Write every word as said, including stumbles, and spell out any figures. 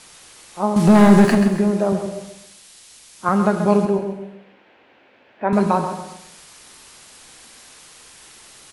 الله ده كان جامد أوي. عندك برضو تعمل بعد